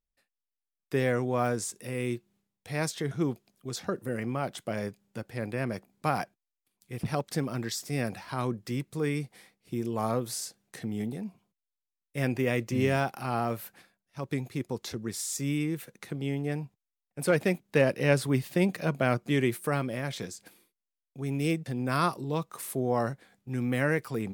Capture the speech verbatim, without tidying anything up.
There was a pastor who was hurt very much by the pandemic, but it helped him understand how deeply he loves communion and the idea mm. of helping people to receive communion. And so I think that as we think about beauty from ashes, we need to not look for numerically